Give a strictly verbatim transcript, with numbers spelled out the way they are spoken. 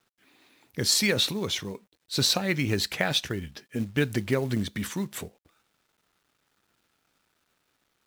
As C S Lewis wrote, society has castrated and bid the geldings be fruitful.